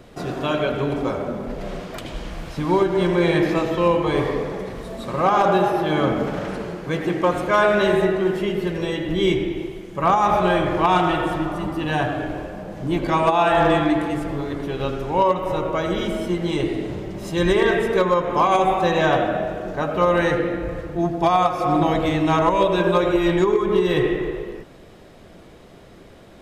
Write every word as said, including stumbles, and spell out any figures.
Святаго Духа. Сегодня мы с особой радостью в эти пасхальные заключительные дни празднуем память святителя Николая Меликийского чудотворца, поистине вселенского пастыря, который упас многие народы, многие люди.